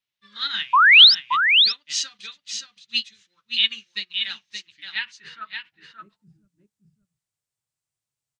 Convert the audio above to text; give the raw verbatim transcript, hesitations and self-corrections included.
My, my, and don't substitute sub wheat for anything, anything else. If you have to sub, have to sub.